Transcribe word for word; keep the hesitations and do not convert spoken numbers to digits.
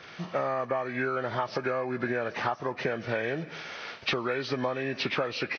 Uh, about a year and a half ago, we began a capital campaign to raise the money to try to secure